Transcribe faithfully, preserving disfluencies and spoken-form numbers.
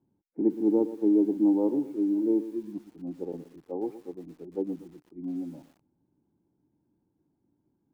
Ликвидация ядерного оружия является единственной гарантией того, что оно никогда не будет применено.